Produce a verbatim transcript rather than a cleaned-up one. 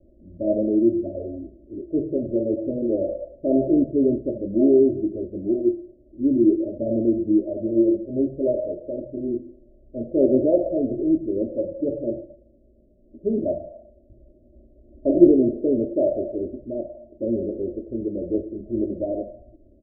dominated by the Christians, and they found uh, some influence of the Moors, because the Moors really uh, dominated the Iberian Peninsula for centuries. And so there's all kinds of influence of different kingdoms. And even in Spain itself, it's not saying that there's a kingdom of this and kingdom of that.